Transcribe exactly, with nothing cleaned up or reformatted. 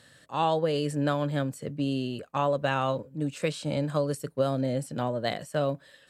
always known him to be all about nutrition, holistic wellness, and all of that. So